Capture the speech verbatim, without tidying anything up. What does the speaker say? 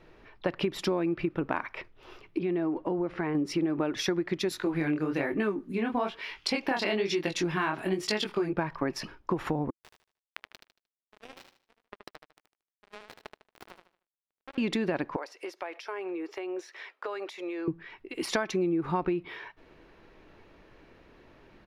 that keeps drawing people back. You know, oh, we're friends, you know, well, sure, we could just go here and go there. No, you know what? Take that energy that you have, and instead of going backwards, go forward. You do that, of course, is by trying new things, going to new, starting a new hobby.